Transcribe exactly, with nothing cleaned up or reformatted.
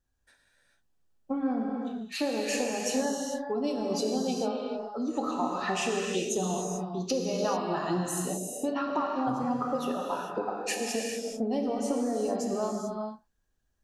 嗯，是的，是的。其实国内的，我觉得那个呃路考还是比较比这边要难一些，因为它划分的非常科学化，对吧？是不是？你那种是不是也什么？